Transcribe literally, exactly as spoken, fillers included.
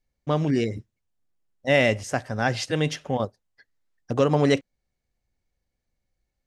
Uma mulher. É, de sacanagem, extremamente contra. Agora uma mulher